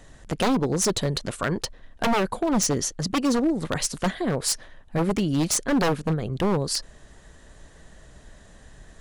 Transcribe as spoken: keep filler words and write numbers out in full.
The gables are turned to the front, and there are cornices as big as all the rest of the house, over the eaves and over the main doors.